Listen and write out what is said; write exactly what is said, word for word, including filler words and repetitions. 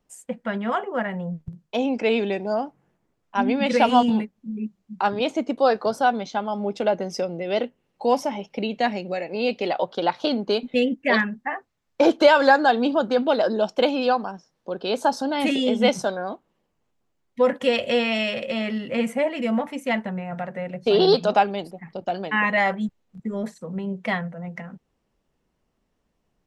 español y guaraní. Es increíble, ¿no? A mí me llama, Increíble. a mí ese tipo de cosas me llama mucho la atención, de ver cosas escritas en guaraní que la, o que la gente Me es- encanta. esté hablando al mismo tiempo lo- los tres idiomas, porque esa zona es, es Sí, eso, ¿no? porque eh, el, ese es el idioma oficial también, aparte del Sí, español, ¿no? O totalmente, sea, totalmente. maravilloso, me encanta, me encanta.